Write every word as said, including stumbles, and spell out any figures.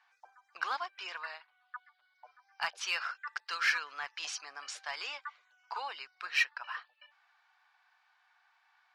Глава первая. О тех, кто жил на письменном столе Коли Пыжикова.